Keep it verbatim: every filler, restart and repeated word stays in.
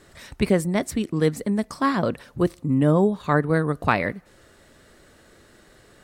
Because NetSuite lives in the cloud with no hardware required.